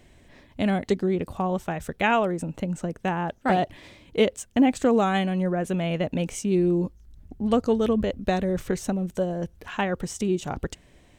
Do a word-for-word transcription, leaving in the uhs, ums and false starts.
in our degree to qualify for galleries and things like that. Right. But it's an extra line on your resume that makes you look a little bit better for some of the higher prestige opportunities.